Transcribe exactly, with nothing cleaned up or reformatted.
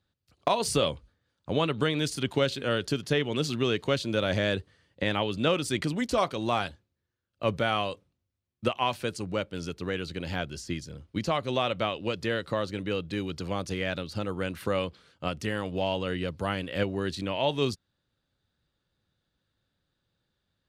Also, I want to bring this to the question or to the table, and this is really a question that I had, and I was noticing because we talk a lot about the offensive weapons that the Raiders are going to have this season. We talk a lot about what Derek Carr is going to be able to do with Devontae Adams, Hunter Renfrow, uh, Darren Waller, you have Brian Edwards, you know, all those